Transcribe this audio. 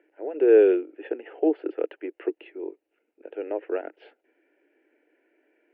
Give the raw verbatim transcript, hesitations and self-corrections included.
I wonder if any horses are to be procured that are not rats.